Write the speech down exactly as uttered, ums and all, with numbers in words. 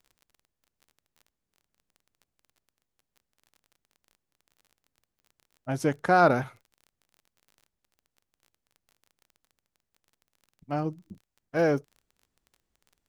Mas é, cara, mas, eu- é,